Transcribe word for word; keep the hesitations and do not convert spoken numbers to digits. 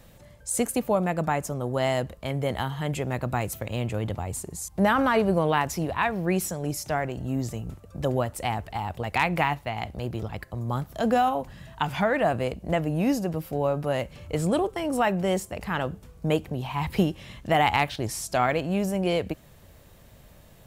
sixty-four megabytes on the web, and then one hundred megabytes for Android devices. Now, I'm not even gonna lie to you, I recently started using the WhatsApp app. Like, I got that maybe like a month ago. I've heard of it, never used it before, but it's little things like this that kind of make me happy that I actually started using it.